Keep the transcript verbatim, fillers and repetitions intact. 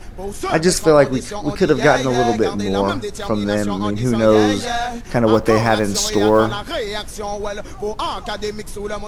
I just feel like we we could have gotten a little bit more from them. I mean, who knows kind of what they had in store.